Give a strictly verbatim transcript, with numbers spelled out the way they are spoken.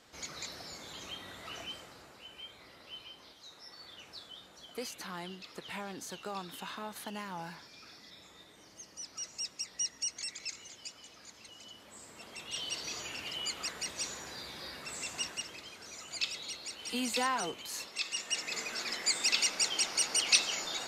This time, the parents are gone for half an hour. He's out.